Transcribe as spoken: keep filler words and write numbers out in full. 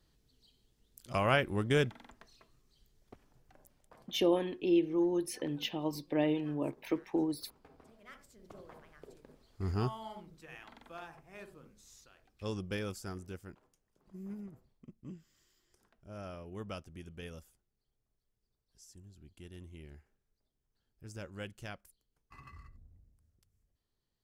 All right, we're good. John A. Rhodes and Charles Brown were proposed. Uh-huh. Calm down, for heaven's sake. Oh, the bailiff sounds different. uh, we're about to be the bailiff. As soon as we get in here. There's that red cap.